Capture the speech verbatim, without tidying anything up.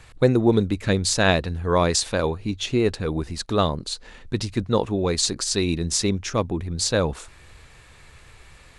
When the woman became sad and her eyes fell, he cheered her with his glance, but he could not always succeed and seemed troubled himself.